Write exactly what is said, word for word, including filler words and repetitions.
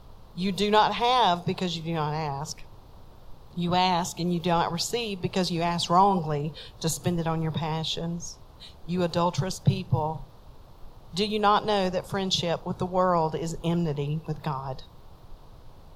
You do not have because you do not ask. You ask and you do not receive because you ask wrongly to spend it on your passions. You adulterous people, do you not know that friendship with the world is enmity with God?